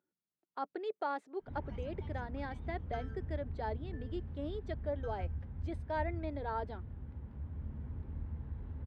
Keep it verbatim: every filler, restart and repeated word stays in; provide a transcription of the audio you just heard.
अपनी passbook update कराने आस्तै बैंक कर्मचारियें मिगी केईं चक्कर लोआए जिस कारण में नराज आं।